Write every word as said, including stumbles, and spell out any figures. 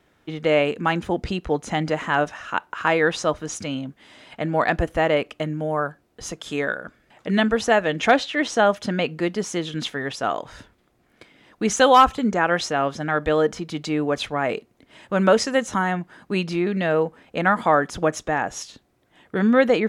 today, mindful people tend to have h- higher self-esteem and more empathetic and more secure. And number seven, trust yourself to make good decisions for yourself. We so often doubt ourselves and our ability to do what's right, when most of the time we do know in our hearts what's best. Remember that your